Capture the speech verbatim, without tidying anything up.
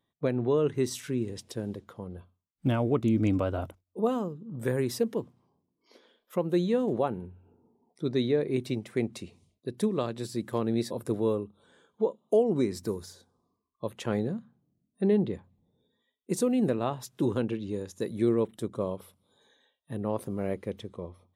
when world history has turned a corner. Now, what do you mean by that? Well, very simple. From the year one to the year eighteen twenty, the two largest economies of the world were always those of China and India. It's only in the last two hundred years that Europe took off and North America took off.